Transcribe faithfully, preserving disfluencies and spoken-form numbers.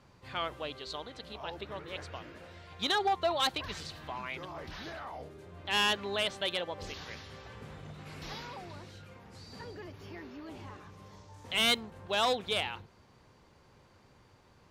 current wagers on it to keep my finger on the X button. You know what, though? I think this is fine. Unless they get a one secret. I'm gonna tear you in half. And, well, yeah.